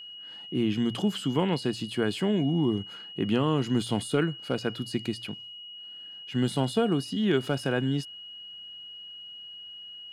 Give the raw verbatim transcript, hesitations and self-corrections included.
Et je me trouve souvent dans cette situation où euh, eh bien, je me sens seul face à toutes ces questions. Je me sens seul aussi euh, face à l'administration.